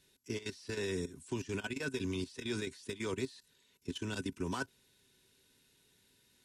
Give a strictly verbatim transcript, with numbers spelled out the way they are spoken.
Es eh, funcionaria del Ministerio de Exteriores, es una diplomática.